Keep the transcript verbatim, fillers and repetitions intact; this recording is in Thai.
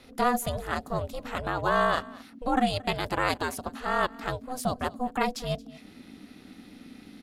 เก้าสิงหาคมที่ผ่านมาว่าบุหรี่เป็นอันตรายต่อสุขภาพทั้งผู้สูบและผู้ใกล้ชิด